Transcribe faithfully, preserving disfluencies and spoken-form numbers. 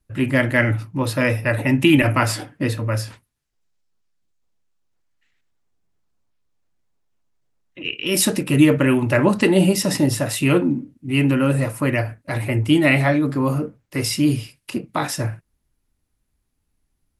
Explicar, Carlos. Vos sabés, de Argentina pasa, eso pasa. E- Eso te quería preguntar. ¿Vos tenés esa sensación viéndolo desde afuera? ¿Argentina es algo que vos decís, qué pasa?